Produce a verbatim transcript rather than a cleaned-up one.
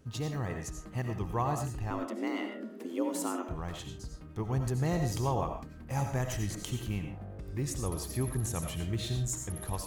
Generators handle the rise in power demand for your site operations. But when demand is lower, our batteries kick in. This lowers fuel consumption, emissions and cost